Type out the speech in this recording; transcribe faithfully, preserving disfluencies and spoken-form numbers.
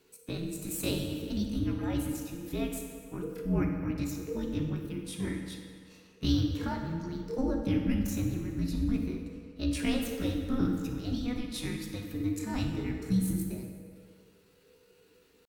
That is to say, if anything arises to vex or thwart or disappoint them with their church, they incontinently pull up their roots and their religion with it, and transplant both to any other church that for the time better pleases them.